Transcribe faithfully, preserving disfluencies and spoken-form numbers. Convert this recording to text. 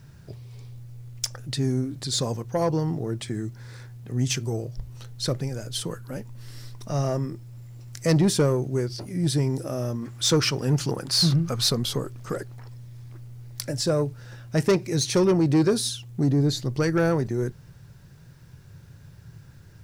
to to solve a problem or to reach a goal, something of that sort, right? Um, and do so with using um, social influence mm-hmm. of some sort, correct? And so I think as children we do this. We do this in the playground. We do it